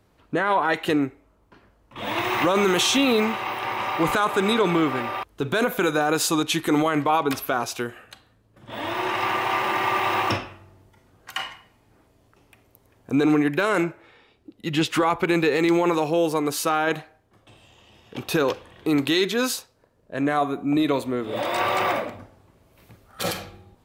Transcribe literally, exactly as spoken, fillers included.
Now I can run the machine without the needle moving. The benefit of that is so that you can wind bobbins faster. And then when you're done, you just drop it into any one of the holes on the side until it engages, and now the needle's moving.